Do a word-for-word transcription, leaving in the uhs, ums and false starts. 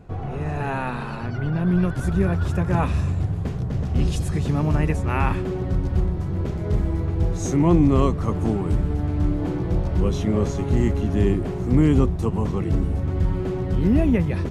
いやー、南の次は北か。息つく暇もないですな。すまんな、花崗園。わしが石壁で不明だったばかりに。いやいやいや、